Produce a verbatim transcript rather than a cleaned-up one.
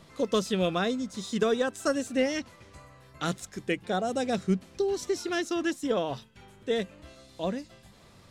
今年も毎日ひどい暑さですね。暑くて体が沸騰してしまいそうですよ。ってあれ